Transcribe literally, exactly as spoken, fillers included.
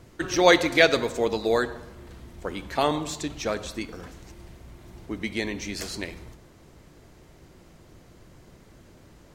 Joy together before the Lord, for he comes to judge the earth. We begin in Jesus' name.